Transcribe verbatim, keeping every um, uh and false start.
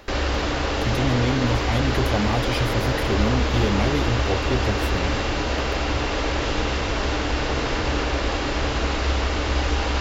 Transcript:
Die Dinge nehmen noch einige dramatische Verwicklungen, ehe Mary und Bob ihr Bett finden.